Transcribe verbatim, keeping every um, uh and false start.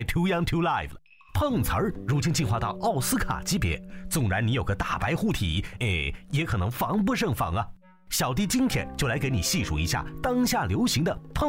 too young too live 了。碰瓷儿如今进化到奥斯卡级别，纵然你有个大白护体，诶，也可能防不胜防啊。小弟今天就来给你细数一下当下流行的碰